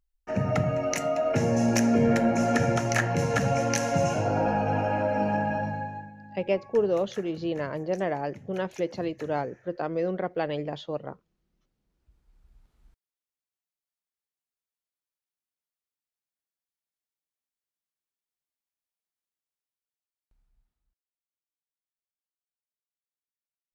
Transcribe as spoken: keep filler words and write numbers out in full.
Aquest cordó s'origina, en general, d'una fletxa litoral, però també d'un replanell de sorra.